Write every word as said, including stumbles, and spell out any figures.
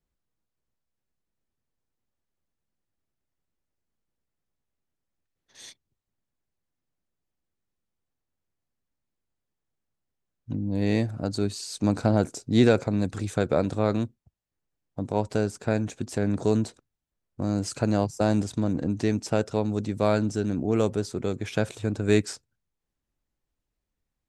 Nee, also ich, man kann halt, jeder kann eine Briefwahl beantragen. Man braucht da jetzt keinen speziellen Grund. Äh, Es kann ja auch sein, dass man in dem Zeitraum, wo die Wahlen sind, im Urlaub ist oder geschäftlich unterwegs.